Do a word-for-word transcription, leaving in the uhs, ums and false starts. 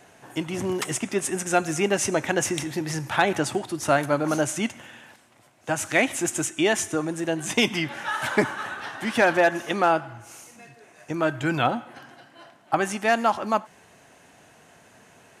in diesen, es gibt jetzt insgesamt, Sie sehen das hier, man kann das hier, ein bisschen peinlich, das hoch zu zeigen, weil wenn man das sieht, das rechts ist das erste und wenn Sie dann sehen, die Bücher werden immer, immer dünner, aber sie werden auch immer